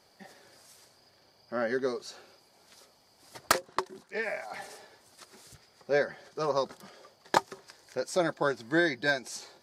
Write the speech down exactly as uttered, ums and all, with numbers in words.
All right, here goes. Yeah. There, that'll help. That center part's very dense.